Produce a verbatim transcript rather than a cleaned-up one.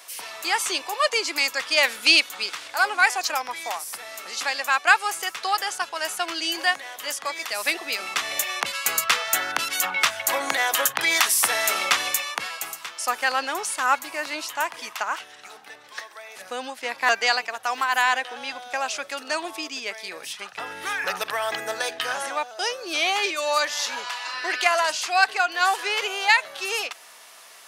E assim, como o atendimento aqui é V I P, ela não vai só tirar uma foto. A gente vai levar pra você toda essa coleção linda desse coquetel. Vem comigo. Só que ela não sabe que a gente tá aqui, tá? Vamos ver a cara dela, que ela tá uma arara comigo, porque ela achou que eu não viria aqui hoje. Vem cá. Mas eu apanhei hoje, porque ela achou que eu não viria aqui.